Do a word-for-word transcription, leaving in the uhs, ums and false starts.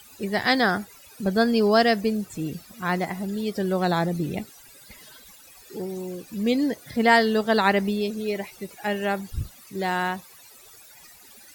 إذا أنا بضلني ورا بنتي على أهمية اللغة العربية، ومن خلال اللغة العربية هي رح تتقرب ل